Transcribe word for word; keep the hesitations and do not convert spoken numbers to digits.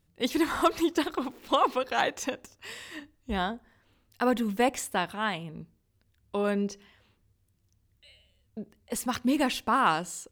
Ich bin überhaupt nicht darauf vorbereitet. Ja, aber du wächst da rein und es macht mega Spaß